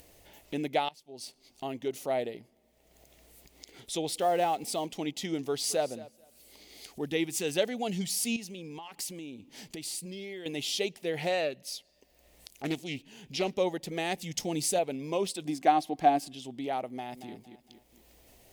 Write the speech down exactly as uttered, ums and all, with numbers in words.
in the Gospels on Good Friday. So we'll start out in Psalm twenty-two and verse seven, where David says, everyone who sees me mocks me. They sneer and they shake their heads. And if we jump over to Matthew twenty-seven, most of these gospel passages will be out of Matthew. Matthew.